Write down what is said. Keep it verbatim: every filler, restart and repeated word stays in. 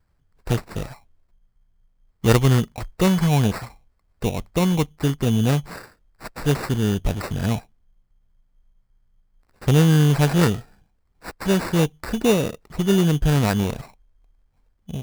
글쎄요. 여러분은 어떤 상황에서 또 어떤 것들 때문에 스트레스를 받으시나요? 저는 사실 스트레스에 크게 휘둘리는 편은 아니에요.